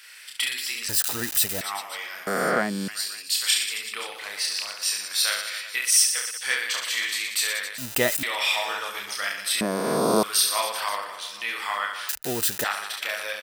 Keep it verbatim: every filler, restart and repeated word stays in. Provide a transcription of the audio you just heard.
do things as groups again, aren't we? Uh, especially indoor places like the cinema. So it's a perfect opportunity to get your horror-loving friends, you know, of old horror, new horror, all to gather together